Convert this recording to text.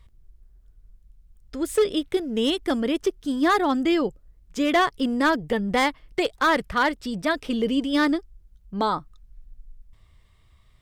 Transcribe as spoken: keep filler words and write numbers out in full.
तुस इक नेहे कमरे च कि'यां रौंह्दे ओ जेह्ड़ा इन्ना गंदा ऐ ते हर थाह्र चीजां खिल्लरी दियां न? मां